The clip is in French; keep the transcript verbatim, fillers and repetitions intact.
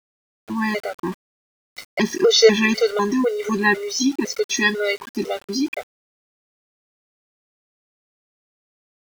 Ouais, d'accord. Est-ce que j'allais te demander au niveau de la musique, est-ce que tu aimes écouter de la musique?